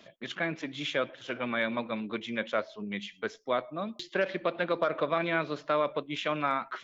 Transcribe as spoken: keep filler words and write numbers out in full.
Mieszkańcy dzisiaj od pierwszego maja mogą godzinę czasu mieć bezpłatną. W strefie płatnego parkowania została podniesiona kwota